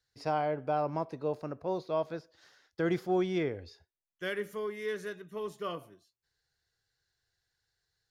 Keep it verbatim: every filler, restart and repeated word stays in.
Retired about a month ago from the post office. thirty-four years. thirty-four years at the post office.